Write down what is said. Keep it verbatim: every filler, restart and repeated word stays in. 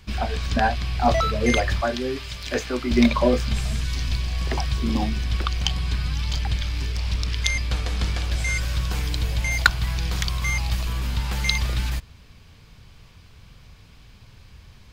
out of that out the way, like sideways, I still be getting close sometimes. You know.